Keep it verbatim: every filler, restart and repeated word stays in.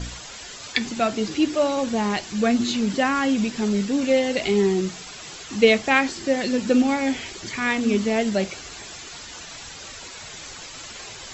It's about these people that once you die, you become rebooted, and they're faster. The, the more time you're dead, like,